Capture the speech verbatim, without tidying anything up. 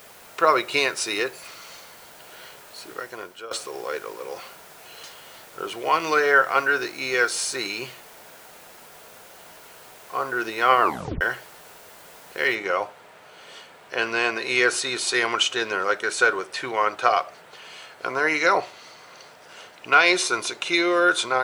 Probably can't see it. Let's see if I can adjust the light a little. There's one layer under the E S C, under the arm there. There you go. And then the E S C is sandwiched in there, like I said, with two on top. And there you go. Nice and secure. It's not